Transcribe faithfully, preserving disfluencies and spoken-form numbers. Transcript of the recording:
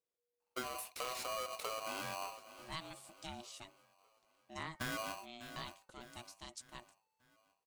Ramification. Ne? Belki konteksten çıkardım.